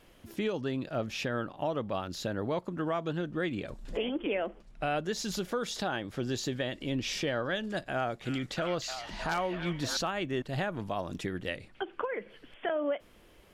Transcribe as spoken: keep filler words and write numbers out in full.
Fielding of Sharon Audubon Center. Welcome to Robin Hood Radio. Thank you. Uh, this is the first time for this event in Sharon. Uh, can you tell us how you decided to have a volunteer day? Of course. So